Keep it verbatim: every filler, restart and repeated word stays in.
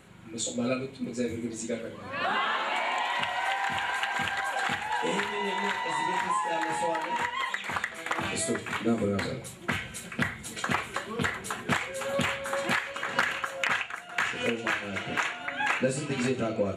እነሱም ባላሉትም እግዚአብሔር ግን እዚህ ጋር ነው ይሄንን የሚል እዚህ ቤት ውስጥ ያለ ሰው አለ እሱ ነው ብራዘር ለስንት ጊዜ ታውቀዋል